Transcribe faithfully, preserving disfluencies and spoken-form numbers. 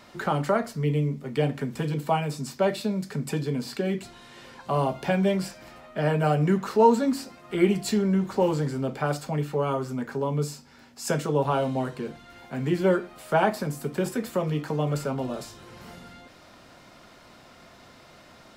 Contracts, meaning, again, contingent finance inspections, contingent escapes, uh, pendings, and uh, new closings. eighty-two new closings in the past twenty-four hours in the Columbus, Central Ohio market. And these are facts and statistics from the Columbus M L S.